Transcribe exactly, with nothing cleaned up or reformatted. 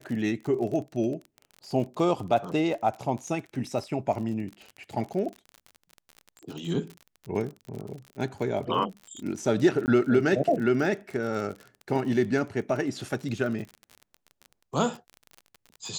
calculé qu'au repos, son cœur battait à trente-cinq pulsations par minute. Tu te rends compte? Sérieux? Oui, euh, incroyable. Ah. Ça veut dire le, le mec, le mec euh, quand il est bien préparé, il se fatigue jamais. Ouais, c'est